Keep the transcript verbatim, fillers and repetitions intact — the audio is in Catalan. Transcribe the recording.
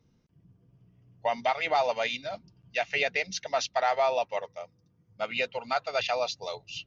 Quan va arribar la veïna, ja feia temps que m'esperava a la porta: m'havia tornat a deixar les claus.